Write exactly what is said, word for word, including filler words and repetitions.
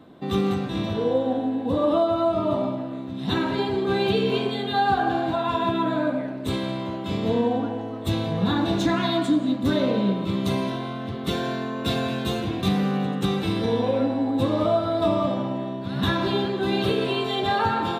Oh, oh, I've been breathing underwater. Oh, I've been trying to be brave. Oh, oh, I've been breathing underwater.